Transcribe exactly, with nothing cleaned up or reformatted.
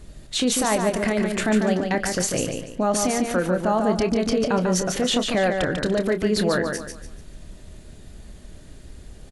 She sighed with a kind of trembling ecstasy, while Sanford, with all the dignity of his official character, delivered these words.